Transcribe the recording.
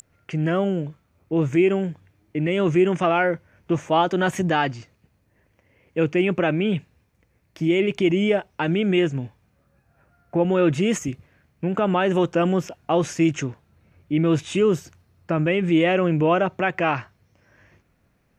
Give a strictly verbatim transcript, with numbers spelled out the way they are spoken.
que não ouviram e nem ouviram falar do fato na cidade. Eu tenho para mim que ele queria a mim mesmo. Como eu disse, nunca mais voltamos ao sítio, e meus tios também vieram embora para cá.